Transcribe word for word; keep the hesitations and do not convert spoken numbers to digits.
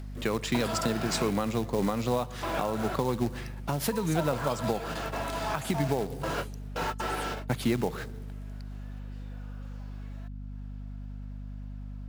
oči, aby ste nevideli svoju manželku alebo manžela alebo kolegu, ale sedel by vedľa vás Boh. Aký by bol? Aký je Boh?